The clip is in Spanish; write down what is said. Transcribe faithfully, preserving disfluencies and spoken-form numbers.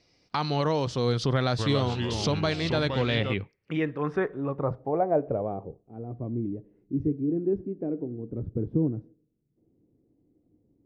amorosos en su relación, relación son vainitas de vainita. colegio. Y entonces lo traspolan al trabajo, a la familia, y se quieren desquitar con otras personas.